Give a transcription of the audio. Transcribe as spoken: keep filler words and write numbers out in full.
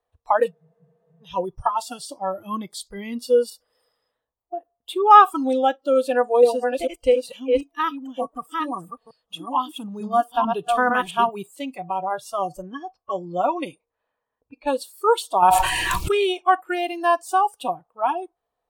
part of how we process our own experiences. But too often we let those inner voices dictate how we act or perform. Too often we let them determine how we think about ourselves, and that's baloney. Because first off, we are creating that self-talk, right?